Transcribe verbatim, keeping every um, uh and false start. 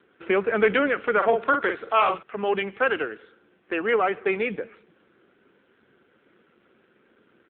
fields, and they're doing it for the whole purpose of promoting predators. They realize they need this.